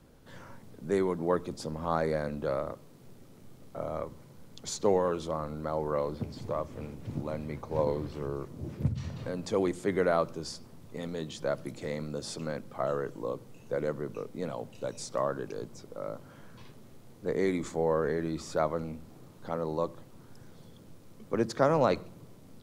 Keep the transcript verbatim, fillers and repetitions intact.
They would work at some high-end uh, uh, stores on Melrose and stuff and lend me clothes, or until we figured out this image that became the cement pirate look that everybody, you know, that started it. Uh, the eighty-four, eighty-seven kind of look. But it's kind of like